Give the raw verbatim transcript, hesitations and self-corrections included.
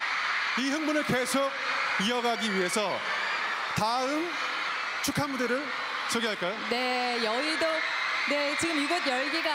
이 흥분을 계속 이어가기 위해서 다음 축하 무대를 소개할까요? 네, 여의도 네 지금 이곳 열기가